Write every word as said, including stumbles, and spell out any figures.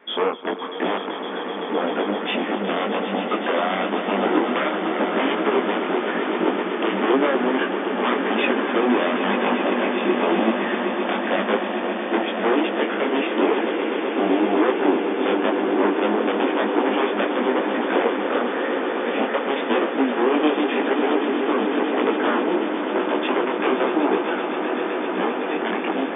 Só há pouco tempo, nós não tínhamos nada muito claro para lugar. Toda vez uma ficha foi lá, acaba os dois espectadores. O outro já está voltando da mesma coisa, já está fazendo a função. Fica postando com os dois e a gente fica fazendo a função. Então, quando acaba, a partir da cabeça, a rua.